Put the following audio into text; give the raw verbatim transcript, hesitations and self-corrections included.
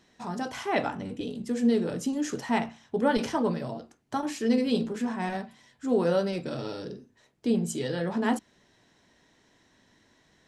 好像叫钛吧，那个电影就是那个金属钛，我不知道你看过没有。当时那个电影不是还入围了那个电影节的，然后拿